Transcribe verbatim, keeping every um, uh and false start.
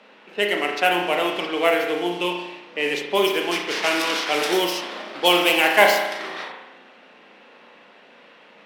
Que marcharon para outros lugares do mundo e despois de moitos anos algúns volven a casa.